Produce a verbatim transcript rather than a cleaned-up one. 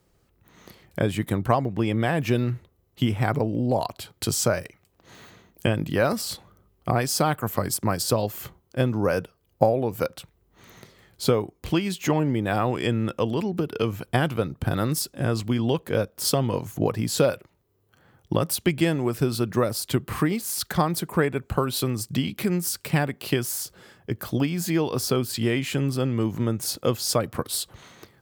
As you can probably imagine, he had a lot to say. And yes, I sacrificed myself and read all of it. So please join me now in a little bit of Advent penance as we look at some of what he said. Let's begin with his address to priests, consecrated persons, deacons, catechists, ecclesial associations, and movements of Cyprus.